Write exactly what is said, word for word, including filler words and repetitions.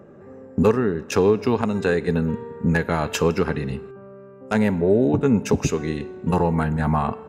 너를 저주하는 자에게는 내가 저주하리니 땅의 모든 족속이 너로 말미암아